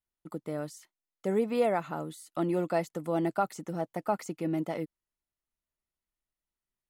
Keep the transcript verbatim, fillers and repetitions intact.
Teos The Riviera House on julkaistu vuonna kaksituhattakaksikymmentäyksi.